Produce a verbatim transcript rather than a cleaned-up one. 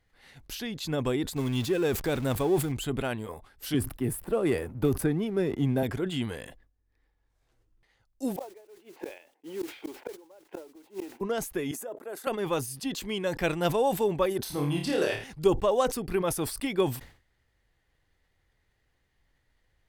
Przyjdź na bajeczną niedzielę w karnawałowym przebraniu. Wszystkie stroje docenimy i nagrodzimy. Uwaga rodzice! Już szóstego marca o godzinie dwunastej zapraszamy Was z dziećmi na karnawałową bajeczną niedzielę do Pałacu Prymasowskiego w...